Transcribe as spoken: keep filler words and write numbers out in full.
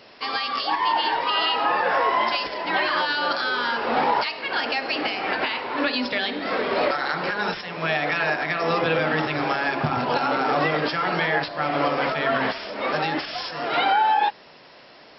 I like A C D C, Jason Derulo, um, I kind of like everything. Okay. What about you, Sterling? Uh, I'm kind of the same way. I got a, I got a little bit of everything on my iPod. Uh, although John Mayer is probably one of my favorites. That dude's sick.